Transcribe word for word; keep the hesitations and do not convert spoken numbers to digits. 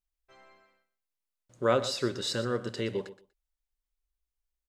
Routes through the center of the table.